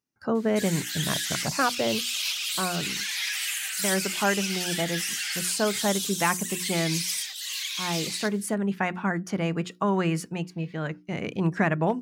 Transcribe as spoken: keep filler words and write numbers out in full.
COVID, and, and that's not what happened. Um, there's a part of me that is was so excited to be back at the gym. I started seventy-five hard today, which always makes me feel like, uh, incredible.